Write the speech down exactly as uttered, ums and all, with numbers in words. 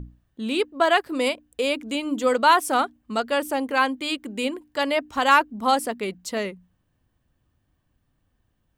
Leap बरखमे एक दिन जोड़बासँ मकर सङ्क्रान्तिक दिन कने फराक भऽ सकैत छै।